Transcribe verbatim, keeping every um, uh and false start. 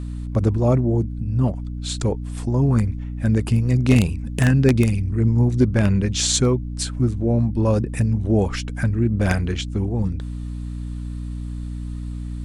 But the blood would not stop flowing, and the king again and again removed the bandage soaked with warm blood and washed and rebandaged the wound.